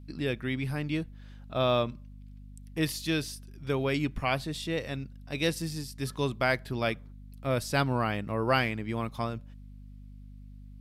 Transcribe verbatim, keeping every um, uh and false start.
completely agree behind you. Um, it's just the way you process shit, and I guess this is this goes back to like uh, Samurai or Ryan, if you want to call him.